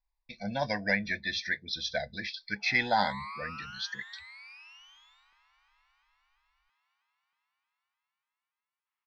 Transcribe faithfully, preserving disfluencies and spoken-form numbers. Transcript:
Another ranger district was established, the Chelan Ranger District.